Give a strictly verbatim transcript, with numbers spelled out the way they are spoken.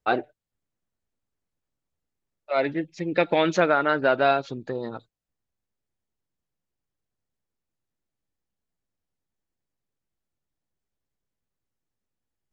अर- तो अरिजीत सिंह का कौन सा गाना ज्यादा सुनते हैं आप?